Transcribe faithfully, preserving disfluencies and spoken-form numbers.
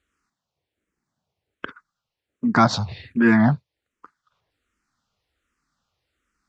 En casa. Bien, ¿eh?